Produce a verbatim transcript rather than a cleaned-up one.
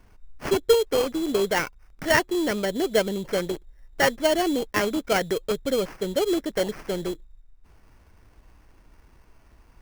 పుట్టిన తేదీ లేదా ట్రాకింగ్ నంబర్ను గమనించండి. తద్వారా మీ ఐడి కార్డు ఎప్పుడు వస్తుందో మీకు తెలుస్తుంది.